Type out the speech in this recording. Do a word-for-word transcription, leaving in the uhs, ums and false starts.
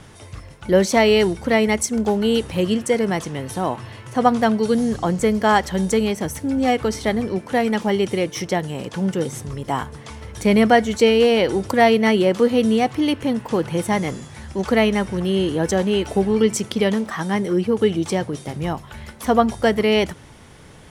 러시아의 우크라이나 침공이 백일째를 맞으면서 서방 당국은 언젠가 전쟁에서 승리할 것이라는 우크라이나 관리들의 주장에 동조했습니다. 제네바 주재의 우크라이나 예브헤니아 필리펜코 대사는 우크라이나 군이 여전히 고국을 지키려는 강한 의욕을 유지하고 있다며 서방 국가들의